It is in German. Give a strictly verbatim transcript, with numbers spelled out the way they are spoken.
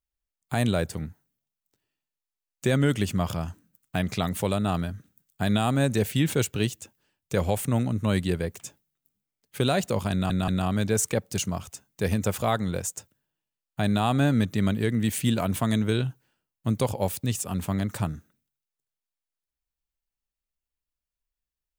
Einleitung. Der Möglichmacher, ein klangvoller Name. Ein Name, der viel verspricht, der Hoffnung und Neugier weckt. Vielleicht auch ein Name, der skeptisch macht, der hinterfragen lässt. Ein Name, mit dem man irgendwie viel anfangen will und doch oft nichts anfangen kann.